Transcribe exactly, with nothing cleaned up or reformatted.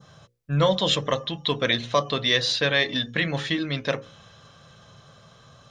Noto soprattutto per il fatto di essere il primo film interpretato